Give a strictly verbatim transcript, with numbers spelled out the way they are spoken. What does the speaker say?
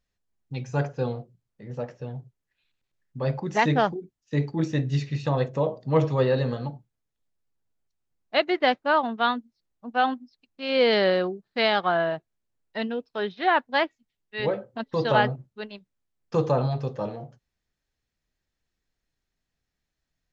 Exactement. Exactement. Bah écoute, c'est D'accord. cool. C'est cool cette discussion avec toi. Moi, je dois y aller maintenant. Eh bien, d'accord, on va en, on va en discuter euh, ou faire euh, un autre jeu après, si tu veux, Ouais, quand tu seras totalement. disponible. Totalement, totalement.